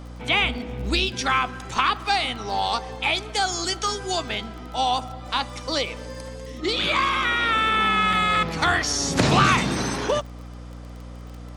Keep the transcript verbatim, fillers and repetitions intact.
Then we dropped Papa-in-law and the little woman off a cliff. Yeah! Curse! Splat!